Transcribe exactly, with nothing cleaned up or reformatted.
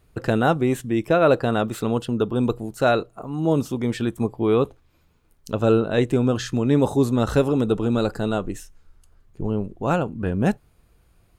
הקנאביס, בעיקר על הקנאביס, למרות שמדברים בקבוצה על המון סוגים של התמכרויות, אבל הייתי אומר שמונים אחוז מהחבר'ה מדברים על הקנאביס. כי אומרים, וואלה, באמת?